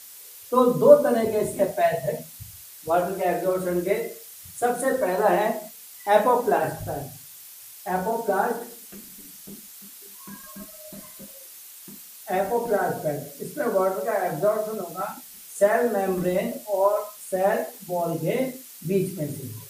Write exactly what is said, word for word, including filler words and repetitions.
तो दो तरह के इसके पैथ है वाटर के एब्जॉर्प्शन के। सबसे पहला है apoplast path. Apoplast apoplast path इसमें वाटर का एब्जॉर्प्शन होगा सेल मेम्ब्रेन और सेल वॉल के बीच में से।